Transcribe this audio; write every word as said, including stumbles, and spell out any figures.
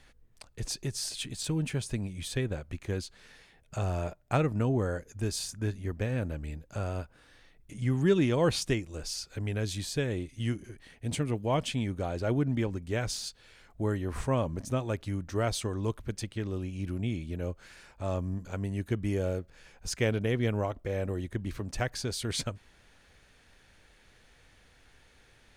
It's it's it's so interesting that you say that, because uh, out of nowhere, this the, your band, I mean, uh, you really are stateless. I mean, as you say, you in terms of watching you guys, I wouldn't be able to guess where you're from. It's not like you dress or look particularly Iruni, you know. Um, I mean, you could be a, a Scandinavian rock band, or you could be from Texas or something.